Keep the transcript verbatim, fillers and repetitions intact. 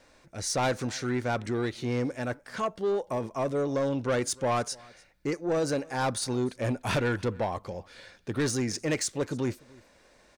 Aside from Sharif Abdur-Rahim and a couple of other lone bright spots, it was an absolute and utter debacle. The Grizzlies inexplicably